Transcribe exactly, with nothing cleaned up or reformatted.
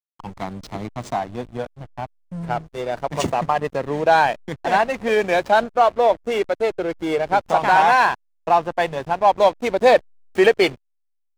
การใช้ภาษาเยอะๆนะครับครับนี่นะครับความสามารถที่จะรู้ได้อันนั้นนี่คือเหนือชั้นรอบโลกที่ประเทศตุรกีนะครับสัปดาห์หน้าเราจะไปเหนือชั้นรอบโลกที่ประเทศฟิลิปปินส์